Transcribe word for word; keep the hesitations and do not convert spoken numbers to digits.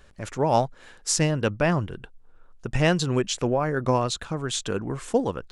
After all, sand abounded. The pans in which the wire gauze cover stood were full of it.